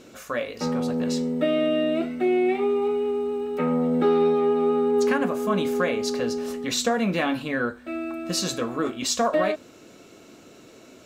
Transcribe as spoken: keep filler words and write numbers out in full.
phrase. It goes like this. It's kind of a funny phrase because you're starting down here. This is the root. You start right.